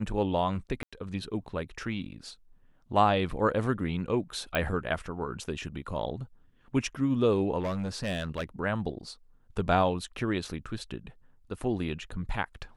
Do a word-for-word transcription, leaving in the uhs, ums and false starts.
into a long thicket of these oak-like trees, live or evergreen oaks, I heard afterwards they should be called, which grew low along the sand like brambles, the boughs curiously twisted, the foliage compact